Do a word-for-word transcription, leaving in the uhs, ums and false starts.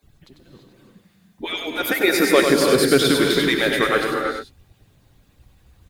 Well, the thing is, is like, especially with two D Metroid,